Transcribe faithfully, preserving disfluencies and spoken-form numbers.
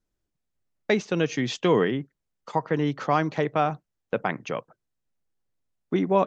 Based on a true story, Cockney crime caper, The Bank Job. We watch